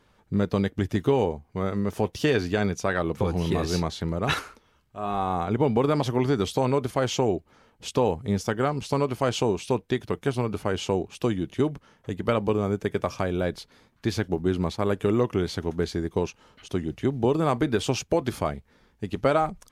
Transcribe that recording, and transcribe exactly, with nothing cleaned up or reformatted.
με τον εκπληκτικό, με, με φωτιές Γιάννη Τσάκαλο που έχουμε μαζί μας σήμερα. Α, λοιπόν, μπορείτε να μας ακολουθείτε στο Notify Show στο Instagram, στο Notify Show στο TikTok και στο Notify Show στο YouTube. Εκεί πέρα μπορείτε να δείτε και τα highlights της εκπομπής μας, αλλά και ολόκληρες εκπομπές ειδικώς στο YouTube. Μπορείτε να μπείτε στο Spotify. Εκεί πέρα